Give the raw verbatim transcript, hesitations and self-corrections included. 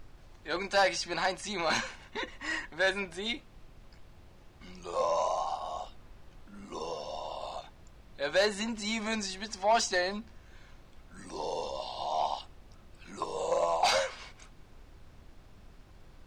Guten Tag, ich bin Heinz Simon. Wer sind Sie? La, la. Ja, wer sind Sie? Würden Sie sich bitte vorstellen? La, la.